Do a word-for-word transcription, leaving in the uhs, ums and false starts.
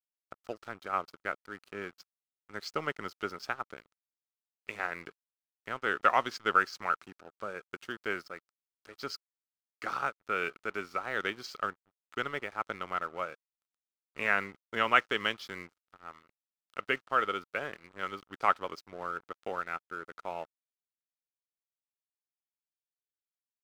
full-time jobs. They've got three kids, and they're still making this business happen. And you know, they're they're obviously they're very smart people, but the truth is, like, they just got the the desire. They just are going to make it happen no matter what. And you know, like they mentioned, um, a big part of that has been, you know, this, we talked about this more before and after the call.